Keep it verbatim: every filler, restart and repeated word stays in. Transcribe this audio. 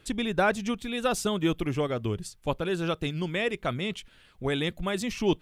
possibilidade de utilização de outros jogadores. Fortaleza já tem numericamente um elenco mais enxuto.